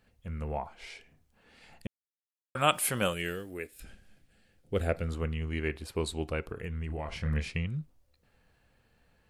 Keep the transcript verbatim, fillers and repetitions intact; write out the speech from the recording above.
in the wash. If you're not familiar with what happens when you leave a disposable diaper in the washing machine,